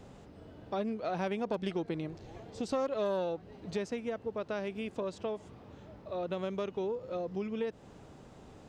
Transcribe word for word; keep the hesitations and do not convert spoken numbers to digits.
and uh, having a public opinion. So sir, uh, जैसे कि आपको पता है कि फर्स्ट ऑफ नवंबर को बुलबुले